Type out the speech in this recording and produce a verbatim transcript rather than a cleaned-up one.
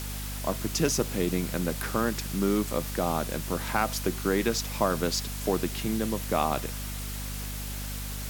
are participating in the current move of God and perhaps the greatest harvest for the kingdom of God